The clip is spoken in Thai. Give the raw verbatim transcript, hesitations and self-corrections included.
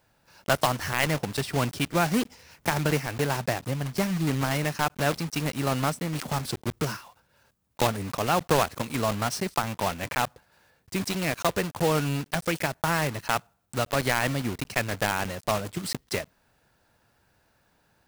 แล้วตอนท้ายเนี่ยผมจะชวนคิดว่าเฮ้ยการบริหารเวลาแบบนี้มันยั่งยืนไหมนะครับแล้วจริงๆอีลอนมัสก์เนี่ยมีความสุขหรือเปล่าก่อนอื่นขอเล่าประวัติของอีลอนมัสก์ให้ฟังก่อนนะครับจริงๆเนี่ยเขาเป็นคนแอฟริกาใต้นะครับแล้วก็ย้ายมาอยู่ที่แคนาดาเนี่ยตอนอายุสิบเจ็ด